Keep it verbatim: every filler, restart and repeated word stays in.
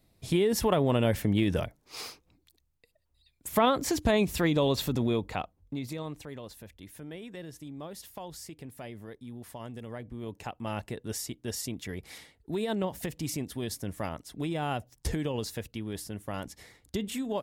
Here's what I want to know from you, though. France is paying three dollars for the World Cup. New Zealand, three dollars fifty. For me, that is the most false second favourite you will find in a Rugby World Cup market this this century. We are not fifty cents worse than France. We are two dollars fifty worse than France. Did you watch